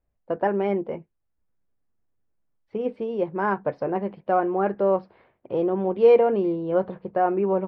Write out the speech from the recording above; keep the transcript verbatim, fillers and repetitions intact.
totalmente. Sí, sí, es más, personajes que estaban muertos eh, no murieron y otros que estaban vivos